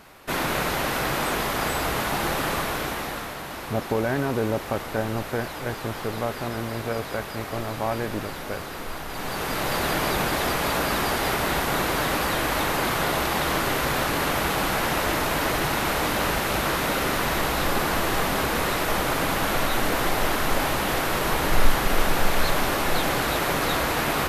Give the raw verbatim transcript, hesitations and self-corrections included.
La polena della Partenope è conservata nel Museo Tecnico Navale di La Spezia.